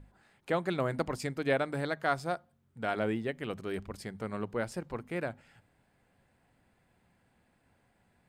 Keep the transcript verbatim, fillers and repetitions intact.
Que aunque el noventa por ciento ya eran desde la casa, da ladilla que el otro diez por ciento no lo puede hacer. ¿Por qué era?